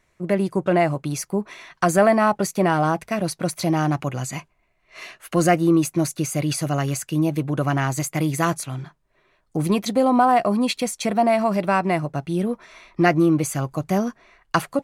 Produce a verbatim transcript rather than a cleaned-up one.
belíku plného písku a zelená plstěná látka rozprostřená na podlaze. V pozadí místnosti se rýsovala jeskyně vybudovaná ze starých záclon. Uvnitř bylo malé ohniště z červeného hedvábného papíru, nad ním visel kotel a v kotli